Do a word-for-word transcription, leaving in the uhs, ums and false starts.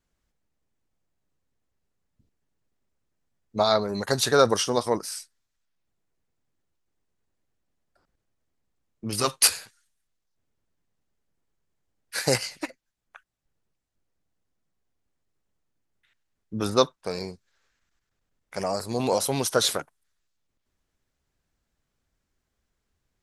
ما ما كانش كده برشلونة خالص. بالظبط. بالظبط يعني. كان عاصمهم عاصمهم مستشفى.